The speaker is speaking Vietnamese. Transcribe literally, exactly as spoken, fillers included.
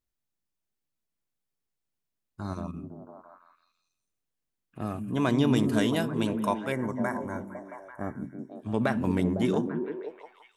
Ờ, ờ, nhưng mà như mình thấy nhá, mình có quen một bạn là à, một bạn của mình đi Úc